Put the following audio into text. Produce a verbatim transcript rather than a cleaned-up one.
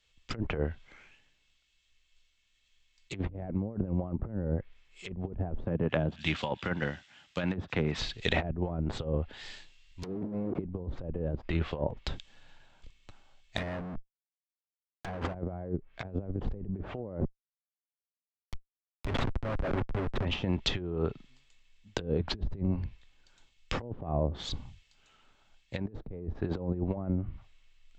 printer. If you had more than one printer, it would have set it as default printer. But in this case, it had one, so believe me, it will set it as default. And as I've as I've stated before, it's important that we pay attention to the existing profiles. In this case, there's only one